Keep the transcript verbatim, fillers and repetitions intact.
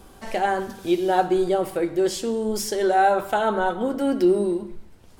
Il l'habille en feuille de chou, c'est la femme à roudoudou.